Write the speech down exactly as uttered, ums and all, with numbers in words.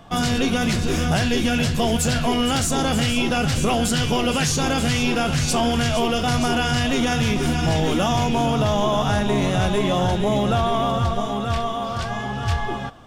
لیلی قوت الله سر حیدر روز قلب شر حیدر صانع القمر لیلی مولا مولا علی علی یا مولا